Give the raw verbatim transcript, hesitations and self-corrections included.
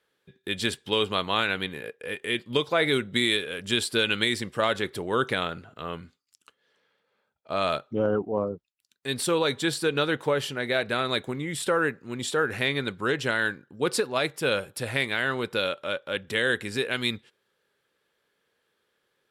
it just blows my mind. I mean, it, it looked like it would be a, just an amazing project to work on. Um, uh, yeah, it was. And so, like, just another question I got down, like, when you started, when you started hanging the bridge iron, what's it like to, to hang iron with a, a, a derrick? Is it, I mean,